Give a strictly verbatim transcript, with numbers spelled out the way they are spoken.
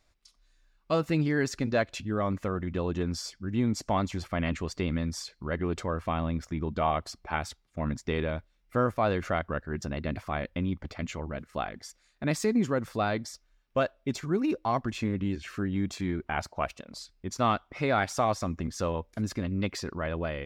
Other thing here is conduct your own thorough due diligence, reviewing sponsors' financial statements, regulatory filings, legal docs, past performance data, verify their track records, and identify any potential red flags. And I say these red flags, but it's really opportunities for you to ask questions. It's not, hey, I saw something, so I'm just going to nix it right away.